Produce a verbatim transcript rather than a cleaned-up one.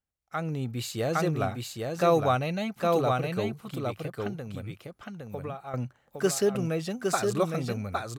आंनि बिसिया जेब्ला गाव बानायनाय फुथुलाफोरखौ गिबि खेब फानदोंमोन, अब्ला आं गोसो दुंनायजों बाज्ल'खांदोंमोन।